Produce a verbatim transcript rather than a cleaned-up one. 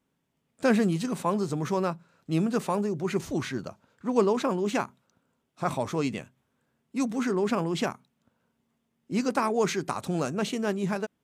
但是你这个房子怎么说呢？你们这房子又不是复式的，如果楼上楼下还好说一点，又不是楼上楼下，一个大卧室打通了，那现在你还在